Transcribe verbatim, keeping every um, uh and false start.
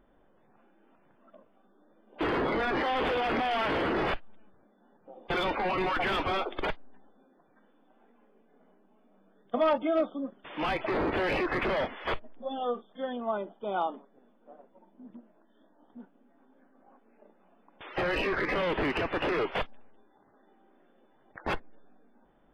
I'm going to try for one more. Gonna go for one more jump, huh? Come on, give us some... Mike, this is parachute control. Well, steering line's down. Parachute control to jumper two.